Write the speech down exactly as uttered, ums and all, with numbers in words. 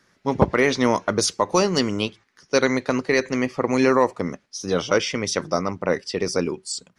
Мы по-прежнему обеспокоены некоторыми конкретными формулировками, содержащимися в данном проекте резолюции.